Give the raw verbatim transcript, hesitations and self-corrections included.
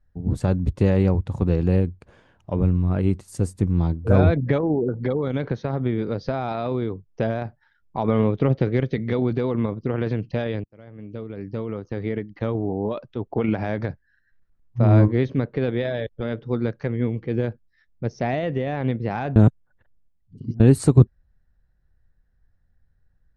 وساعات بتاعي او تاخد علاج قبل ما ايه تتسيستم مع الجو. لا، الجو الجو هناك يا صاحبي بيبقى ساقع قوي وبتاع. عقبال ما بتروح تغيير الجو ده، أول ما بتروح لازم تعي، انت رايح من دولة لدولة وتغيير الجو ووقت وكل حاجة. اه. فجسمك كده بيقع شوية، بتاخد لك كام يوم كده، بس عادي يعني بتعدي. انا لسه كنت